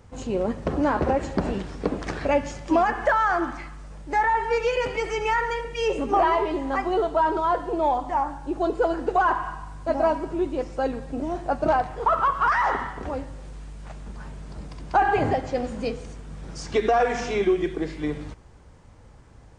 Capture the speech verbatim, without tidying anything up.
На, прочти. Прочти. Матант! Да разве верят безымянным письмам? Ну, правильно, а... было бы оно одно. Да. Их он целых два. От да. разных людей абсолютно. Да. От разных. Ой. А ты зачем здесь? Скитающие люди пришли.